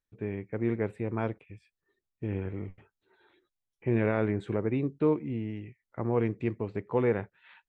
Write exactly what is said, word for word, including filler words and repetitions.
de Gabriel García Márquez, el general en su laberinto y Amor en tiempos de cólera.